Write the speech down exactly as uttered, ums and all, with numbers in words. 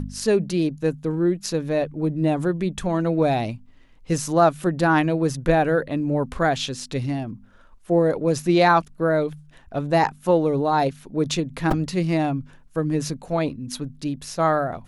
so deep that the roots of it would never be torn away. His love for Dinah was better and more precious to him, for it was the outgrowth of that fuller life which had come to him from his acquaintance with deep sorrow.